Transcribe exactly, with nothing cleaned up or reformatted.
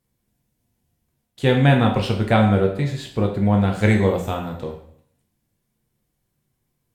Και εμένα προσωπικά με ρωτήσεις, προτιμώ ένα γρήγορο θάνατο.